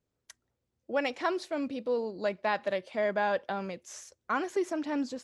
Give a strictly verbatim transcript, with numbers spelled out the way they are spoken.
when it comes from people like that that I care about, um, it's honestly sometimes just